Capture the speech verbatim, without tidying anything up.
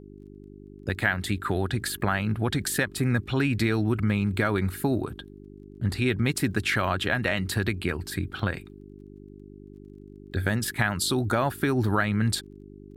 The county court explained what accepting the plea deal would mean going forward, and he admitted the charge and entered a guilty plea. Defense counsel Garfield Raymond